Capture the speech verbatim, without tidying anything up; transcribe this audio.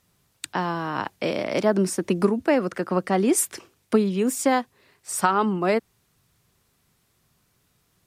А рядом с этой группой, вот как вокалист, появился сам Мэтт.